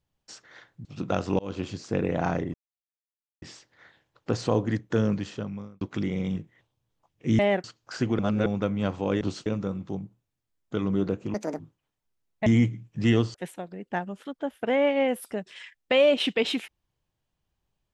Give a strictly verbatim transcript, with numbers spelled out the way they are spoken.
das lojas de cereais, o pessoal gritando e chamando o cliente, e É, segurando a mão da minha avó e eu andando por- pelo meio daquilo tudo. E de eu o pessoal gritava fruta fresca, peixe, peixe